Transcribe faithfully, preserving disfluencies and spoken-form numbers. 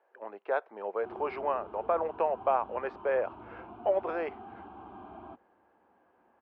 On est quatre, mais on va être rejoint dans pas longtemps par, on espère, André.